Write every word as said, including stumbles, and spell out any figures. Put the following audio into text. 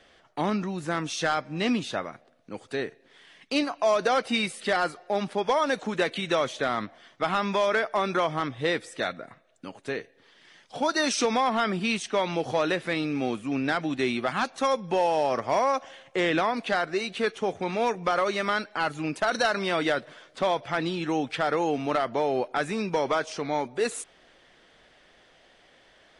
آن روزم شب نمی شود. نقطه. این عاداتی است که از عنفوان کودکی داشتم و همواره آن را هم حفظ کردم. نقطه. خود شما هم هیچگاه مخالف این موضوع نبوده ای و حتی بارها اعلام کرده ای که تخم مرغ برای من ارزونتر در می آید تا پنیر و کره و مربا و از این بابت شما بس